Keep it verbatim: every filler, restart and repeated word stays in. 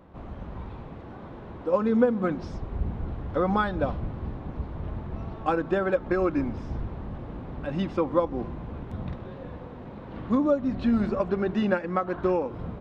The only remembrance, a reminder, are the derelict buildings and heaps of rubble. Who were these Jews of the Medina in Mogador?